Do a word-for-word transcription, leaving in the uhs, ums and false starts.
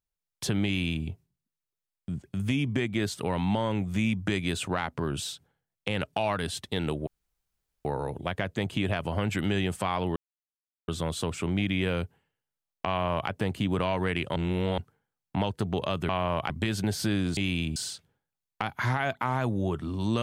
to me, the biggest or among the biggest rappers and artists in the world. Like, I think he'd have one hundred million followers on social media. Uh, I think he would already own multiple other uh, businesses. I, I, I would love